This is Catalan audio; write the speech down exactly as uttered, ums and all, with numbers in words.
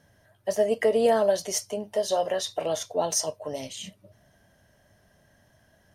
Es dedicaria a les distintes obres per les quals se'l coneix.